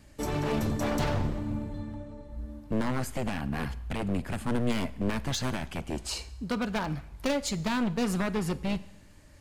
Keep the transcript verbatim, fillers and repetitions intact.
Novosti dana. Pred mikrofonom je Nataša Raketić. Dobar dan. Treći dan bez vode za piće